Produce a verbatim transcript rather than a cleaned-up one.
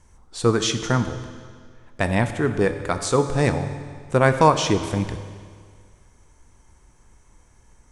so that she trembled, and after a bit got so pale that I thought she had fainted.